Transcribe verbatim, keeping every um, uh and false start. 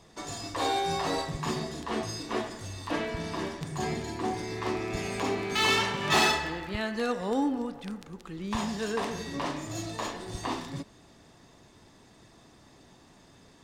Elle vient de Rome ou du Brooklyn.